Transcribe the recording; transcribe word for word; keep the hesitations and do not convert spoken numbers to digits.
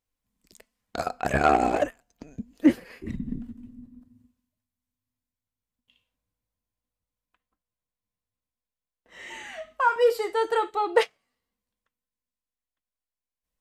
Cara. Oh, mi è uscito troppo bene.